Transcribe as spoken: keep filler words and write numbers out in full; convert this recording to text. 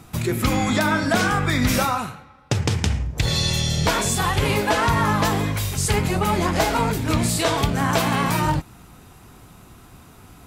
Que fluya la vida. Más arriba, sé que voy a evolucionar.